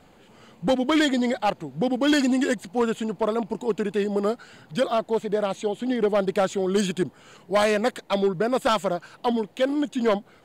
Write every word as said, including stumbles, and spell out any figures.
boobu ba léegi ñu ngi artu boobu ba léegi ñu ngi exposer suñu problème pour que autorités yi mën a jël en considération suñuy revendication légitime waaye nag amul benn saafara amul kenn ci ñoom